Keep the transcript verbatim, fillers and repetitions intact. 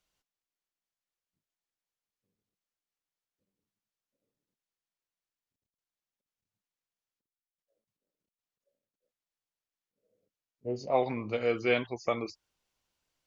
Das ist auch ein sehr, sehr interessantes.